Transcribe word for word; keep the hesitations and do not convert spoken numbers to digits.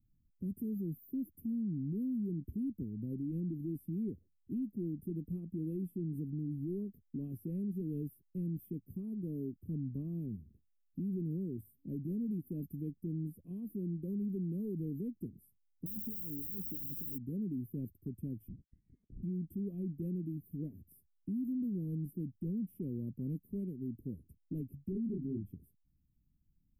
That's over fifteen million people by the end of this year, equal to the populations of New York, Los Angeles, and Chicago combined. Even worse, identity theft victims often don't even know they're victims. That's why LifeLock Identity Theft Protection due to identity threats, even the ones that don't show up on a credit report, like data breaches,